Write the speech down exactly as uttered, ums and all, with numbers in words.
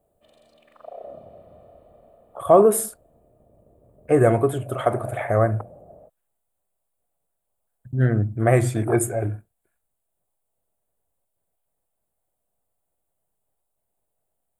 خالص. ايه ده، ما كنتش بتروح حديقة الحيوان؟ مم. ماشي، اسأل.